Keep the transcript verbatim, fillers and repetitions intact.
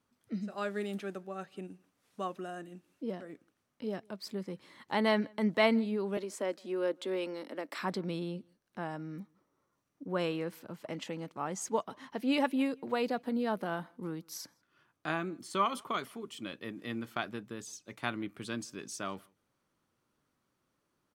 Mm-hmm. So I really enjoy the working while learning yeah. route. Yeah, absolutely. And um, and Ben, you already said you were doing an academy um, way of, of entering advice. What have you have you weighed up any other routes? Um, so I was quite fortunate in, in the fact that this academy presented itself